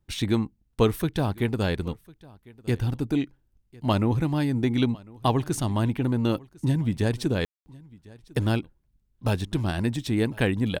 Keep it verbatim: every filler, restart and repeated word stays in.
വാർഷികം പെർഫെക്റ്റ് ആക്കേണ്ടതായിരുന്നു. യഥാർത്ഥത്തിൽ മനോഹരമായ എന്തെങ്കിലും അവൾക്ക് സമ്മാനിക്കണമെന്ന് ഞാൻ വിചാരിച്ചതായിരുന്നു, എന്നാൽ ബജറ്റ് മാനേജ് ചെയ്യാൻ കഴിഞ്ഞില്ല.